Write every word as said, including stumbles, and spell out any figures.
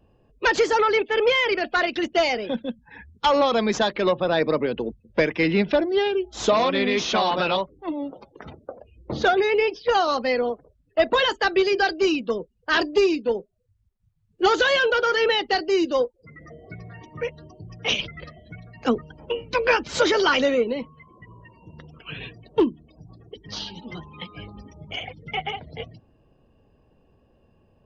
Ma ci sono gli infermieri per fare i clisteri! Allora mi sa che lo farai proprio tu, perché gli infermieri sono in sciopero. Sono in sciopero! E poi l'ha stabilito Ardito! Ardito! Lo so io dove lo devi mettere, Ardito! Oh, tu cazzo ce l'hai le vene?